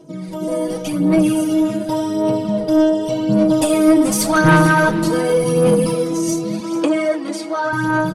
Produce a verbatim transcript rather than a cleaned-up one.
Look at me in this wild place, in this wild